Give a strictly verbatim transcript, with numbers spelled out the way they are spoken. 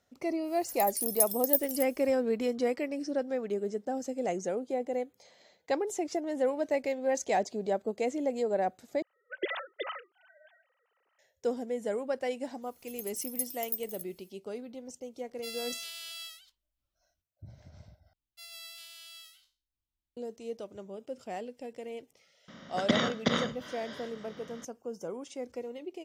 करिए व्यूअर्स कि आज की वीडियो आप बहुत ज़्यादा एंजॉय करें और वीडियो एंजॉय करने की सूरत में वीडियो को जितना हो सके लाइक ज़रूर किया करें। कमेंट सेक्शन में ज़रूर बताएं कि व्यूअर्स कि आज की वीडियो आपको कैसी लगी। अगर आप तो हमें ज़रूर बताइएगा, हम आपके लिए वैसी वीडियोज़ लाएंगे। द ब्यूटी की कोई वीडियो मिस नहीं किया करें व्यूअर्स। होती है तो अपना बहुत बहुत ख्याल रखा करें और हमारी वीडियोज़ अपने फ्रेंड फैमिली मेंबर के साथ सबको ज़रूर शेयर करें, उन्हें भी